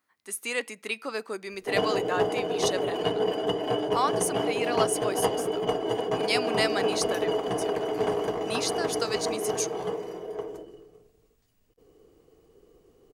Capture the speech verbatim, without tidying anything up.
testirati trikove koji bi mi trebali dati više vremena. A onda sam kreirala svoj sustav. U njemu nema ništa revolucionarno. Ništa što već nisi čuo.